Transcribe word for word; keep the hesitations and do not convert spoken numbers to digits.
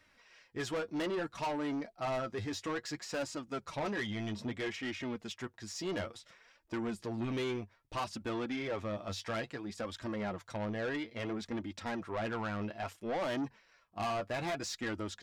is what many are calling uh, the historic success of the culinary union's negotiation with the strip casinos. There was the looming possibility of a, a strike, at least that was coming out of culinary, and it was going to be timed right around F one. Uh, that had to scare those